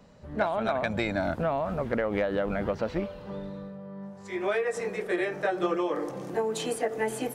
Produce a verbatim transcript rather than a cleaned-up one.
No, no. Argentina. No, no creo que haya una cosa así. Si no eres indiferente al dolor,